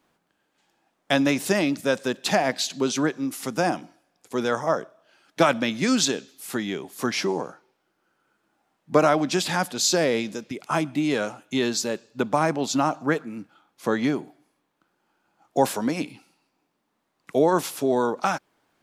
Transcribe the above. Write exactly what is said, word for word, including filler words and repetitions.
And they think that the text was written for them, for their heart. God may use it for you, for sure. But I would just have to say that the idea is that the Bible's not written for you, or for me, or for us.